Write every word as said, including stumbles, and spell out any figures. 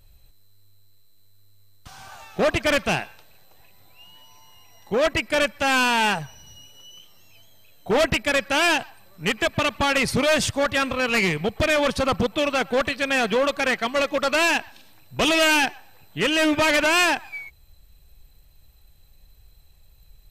ಕೋಟಿಕರಿತ ಕೋಟಿಕರಿತ ಕೋಟಿಕರಿತ ನಿಟ್ಟೆಪರಪಾಡಿ ಸುರೇಶ್ ಕೋಟಿ ಅಂದ್ರಲ್ಲಿ ಮುಪ್ಪನೇ ವರ್ಷದ ಪುತ್ತೂರದ ಕೋಟಿ ಚೆನ್ನಯ ಜೋಡುಕರೆ ಕಂಬಳಕೂಟದ ಬಲ್ಲದ ಎಲ್ಲಿ ವಿಭಾಗದ